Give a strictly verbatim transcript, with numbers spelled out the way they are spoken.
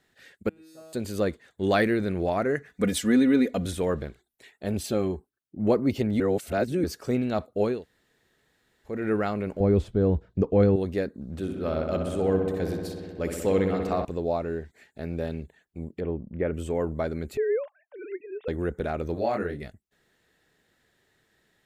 but the substance is like lighter than water, but it's really, really absorbent. And so what we can use is cleaning up oil. Put it around an oil spill, the oil will get uh, absorbed because it's like floating on top of the water, and then it'll get absorbed by the material, like rip it out of the water again.